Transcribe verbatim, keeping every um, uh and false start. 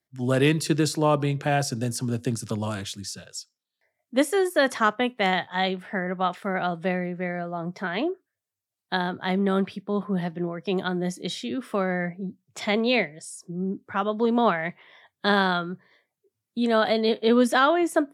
led into this law being passed, and then some of the things that the law actually says. This is a topic that I've heard about for a very, very long time. Um, I've known people who have been working on this issue for ten years, probably more. Um, you know, and it, it was always something